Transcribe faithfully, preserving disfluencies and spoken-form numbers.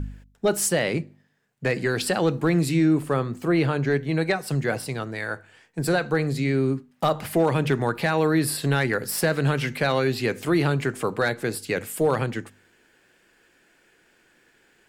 Let's say that your salad brings you from three hundred, you know, got some dressing on there. And so that brings you up four hundred more calories. So now you're at seven hundred calories. You had three hundred for breakfast. You had four hundred.